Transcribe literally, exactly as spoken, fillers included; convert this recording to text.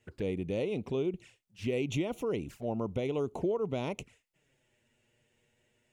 birthday today include Jay Jeffrey, former Baylor quarterback,